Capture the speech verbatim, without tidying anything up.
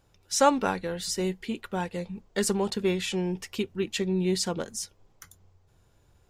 Some baggers say peak bagging is a motivation to keep reaching new summits.